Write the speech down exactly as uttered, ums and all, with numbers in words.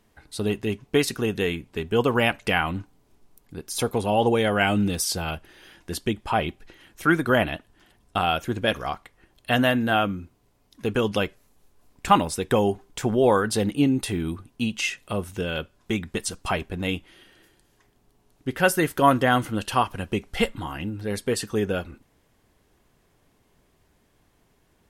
So they, they basically they, they build a ramp down that circles all the way around this uh, this big pipe through the granite, uh, through the bedrock, and then um, they build like tunnels that go towards and into each of the big bits of pipe. And they, because they've gone down from the top in a big pit mine, there's basically the